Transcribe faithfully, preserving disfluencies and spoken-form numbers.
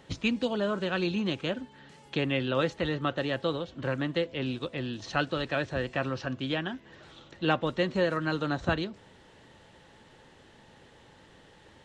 Distinto goleador de Gary Lineker, que en el oeste les mataría a todos, realmente el, el salto de cabeza de Carlos Santillana, la potencia de Ronaldo Nazario.